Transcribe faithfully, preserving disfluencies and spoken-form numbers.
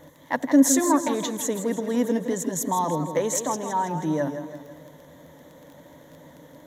At the Consumer Agency, we believe in a business model based on the idea